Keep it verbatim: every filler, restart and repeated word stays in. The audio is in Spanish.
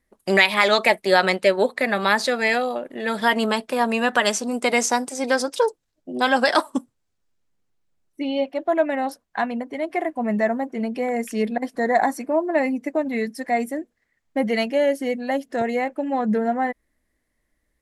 No es algo que activamente busque, nomás yo veo los animes que a mí me parecen interesantes y los otros no los veo. Sí, es que por lo menos a mí me tienen que recomendar o me tienen que decir la historia, así como me lo dijiste con Jujutsu Kaisen, me tienen que decir la historia como de una manera